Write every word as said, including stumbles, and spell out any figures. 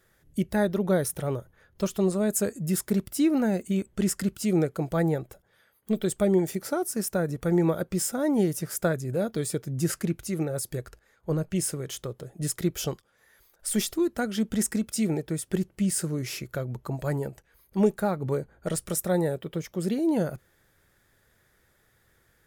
и та, и другая сторона. То, что называется дескриптивная и прескриптивная компонента. Ну, то есть помимо фиксации стадий, помимо описания этих стадий, да, то есть это дескриптивный аспект, он описывает что-то, description. Существует также и прескриптивный, то есть предписывающий как бы компонент. Мы как бы, распространяя эту точку зрения,